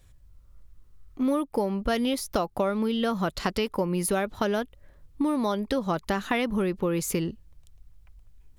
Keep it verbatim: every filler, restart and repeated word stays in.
মোৰ কোম্পানীৰ ষ্টকৰ মূল্য হঠাতে কমি যোৱাৰ ফলত মোৰ মনটো হতাশাৰে ভৰি পৰিছিল।